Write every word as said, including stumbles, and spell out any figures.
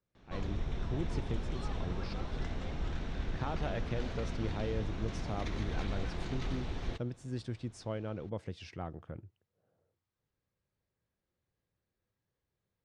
ein Kruzifix ins Auge sticht. Carter erkennt, dass die Haie sie benutzt haben, um die Anlage zu fluten, damit sie sich durch die Zäune an der Oberfläche schlagen können.